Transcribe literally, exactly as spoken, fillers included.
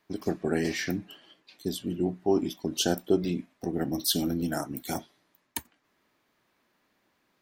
The Corporation, che sviluppo il concetto di programmazione dinamica.